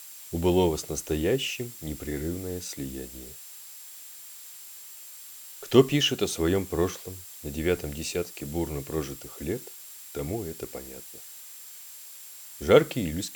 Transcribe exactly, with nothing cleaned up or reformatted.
у былого с настоящим непрерывное слияние. Кто пишет о своем прошлом на девятом десятке бурно прожитых лет, тому это понятно. Жаркий июльский